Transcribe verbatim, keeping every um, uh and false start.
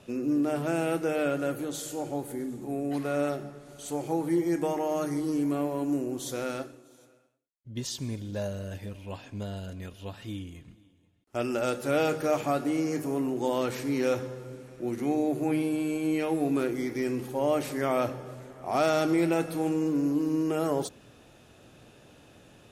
إن هذا لفي الصحف الأولى صحف إبراهيم وموسى. بسم الله الرحمن الرحيم. هل أتاك حديث الغاشية وجوه يومئذ خاشعة عاملة ناصبة